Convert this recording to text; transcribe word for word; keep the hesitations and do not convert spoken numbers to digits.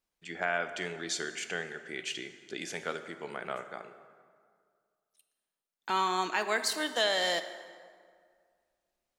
did you have doing research during your PhD that you think other people might not have gotten? Um, I worked for the